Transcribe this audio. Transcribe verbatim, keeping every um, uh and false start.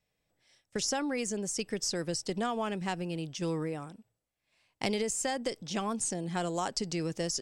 For some reason, the Secret Service did not want him having any jewelry on. And it is said that Johnson had a lot to do with this.